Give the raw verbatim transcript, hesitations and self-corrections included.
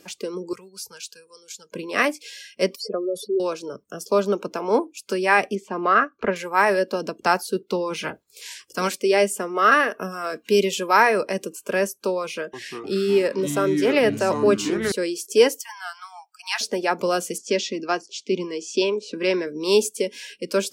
что ему грустно, что его нужно принять, это все равно сложно. А сложно потому, что я и сама проживаю эту адаптацию тоже. Потому что я и сама э, переживаю этот стресс тоже. Uh-huh. И на самом и деле это очень деле... все естественно. Ну, конечно, я была со Стешей двадцать четыре на семь, все время вместе. И то, что